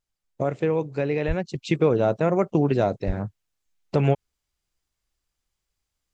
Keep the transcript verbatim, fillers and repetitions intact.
और फिर वो गले गले ना चिपचिपे हो जाते हैं और वो टूट जाते हैं। तो